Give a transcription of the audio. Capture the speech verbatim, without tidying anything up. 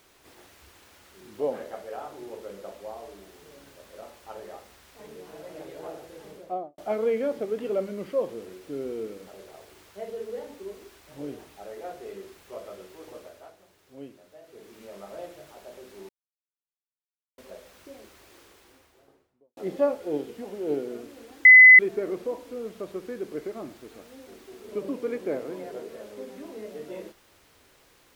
Bom. Ah, arrega, ça veut dire la même chose que... Oui. Oui. Et ça, euh, sur euh, les terres fortes, ça se fait de préférence, ça. Sur toutes les terres. Hein.